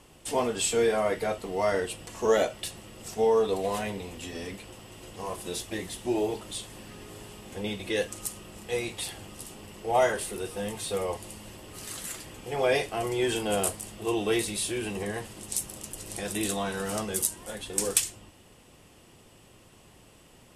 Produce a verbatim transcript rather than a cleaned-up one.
Just wanted to show you how I got the wires prepped for the winding jig off this big spool, because I need to get eight wires for the thing. So anyway, I'm using a little Lazy Susan here. Had these lying around, they actually work